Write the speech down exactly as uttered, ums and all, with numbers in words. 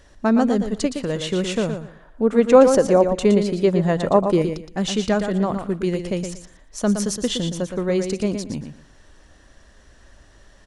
My mother in particular, she was sure, would rejoice at the opportunity given her to obviate, as she doubted not would be the case, some suspicions that were raised against me.